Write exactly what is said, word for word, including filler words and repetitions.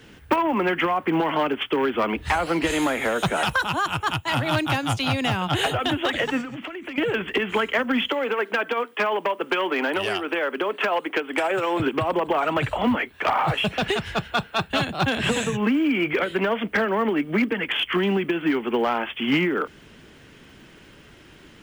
Boom, and they're dropping more haunted stories on me as I'm getting my hair cut. Everyone comes to you now. And I'm just like, and the funny thing is, is like every story, they're like, no, don't tell about the building. I know yeah. we were there, but don't tell because the guy that owns it, blah, blah, blah. And I'm like, oh my gosh. So the League, the Nelson Paranormal League, we've been extremely busy over the last year.